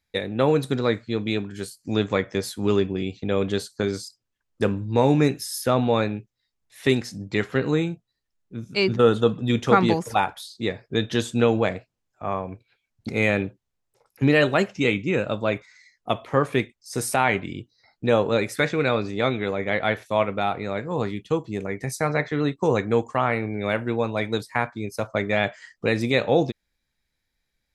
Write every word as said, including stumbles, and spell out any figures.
Yeah, no one's going to like you'll be able to just live like this willingly, you know, just because the moment someone thinks differently, th- It the the utopia crumbles. collapse. Yeah, there's just no way. Um, and I mean, I like the idea of like a perfect society. You know, like especially when I was younger, like I, I've thought about, you know, like, oh, a utopia, like that sounds actually really cool. Like no crime, you know, everyone like lives happy and stuff like that. But as you get older,